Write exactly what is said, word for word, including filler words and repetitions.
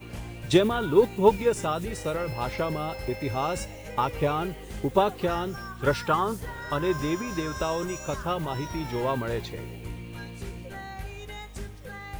જેમાં લોકભોગ્ય સાદી સરળ ભાષામાં ઇતિહાસ, આખ્યાન, ઉપાખ્યાન, દ્રષ્ટાંત અને દેવી દેવતાઓની કથા માહિતી જોવા મળે છે.